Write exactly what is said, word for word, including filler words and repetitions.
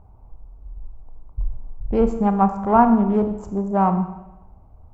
песня москва не верит слезам.